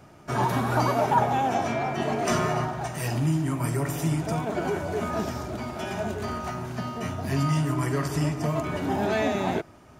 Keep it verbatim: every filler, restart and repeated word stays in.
El niño mayorcito. El niño mayorcito.